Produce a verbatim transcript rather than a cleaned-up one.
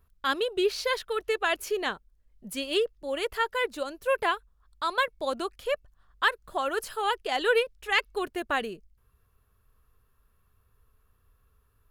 আমি বিশ্বাস করতে পারছি না যে এই পড়ে থাকার যন্ত্রটা আমার পদক্ষেপ আর খরচ হওয়া ক্যালোরি ট্র্যাক করতে পারে।